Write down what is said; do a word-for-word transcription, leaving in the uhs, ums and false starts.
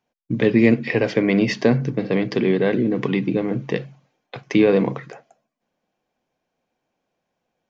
Bergen era feminista, de pensamiento liberal y una políticamente activa demócrata.